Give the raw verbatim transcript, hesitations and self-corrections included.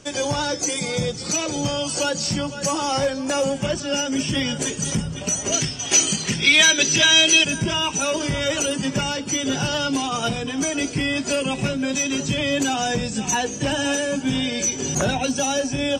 دلوقتي تخلصت شباينا وبس امشي يا متى نرتاح ويرد ذاك الامان من كثر حمل الجنايز حتى بي اعزازي